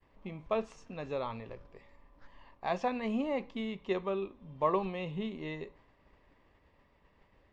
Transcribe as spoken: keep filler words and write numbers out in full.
Pimples नज़र आने लगते हैं। ऐसा नहीं है कि केवल बड़ों में ही ये